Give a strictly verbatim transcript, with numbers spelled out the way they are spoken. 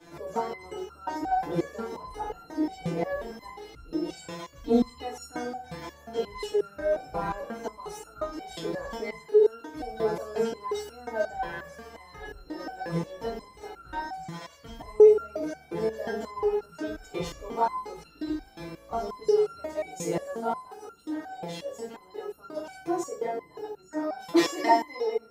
Így kezdtem, és bár tapasztalat és tudás nélkül voltam az éves félbe, de mindent tudtam már. Rengeteg mindent tanultuk itt, és próbáltuk ki. Azok közül, akik egész életet akartam csinálni, és ez egy nagyon fontos. Azt így elmondom, bizalmas.